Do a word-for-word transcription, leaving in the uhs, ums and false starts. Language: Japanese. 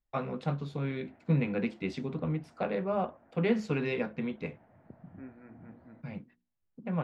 あの、ちゃんとそういう訓練ができて仕事が見つかれば、とりあえずそれでやってみて、うんうんうんうん。はい。で、ま